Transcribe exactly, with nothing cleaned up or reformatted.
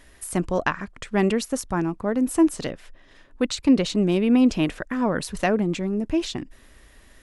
Simple act renders the spinal cord insensitive, which condition may be maintained for hours without injuring the patient.